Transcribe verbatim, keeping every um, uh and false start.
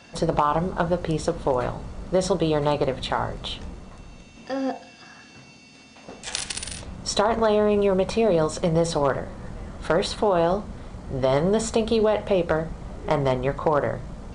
to the bottom of the piece of foil. This will be your negative charge. Uh. Start layering your materials in this order. First foil, then the stinky wet paper, and then your quarter.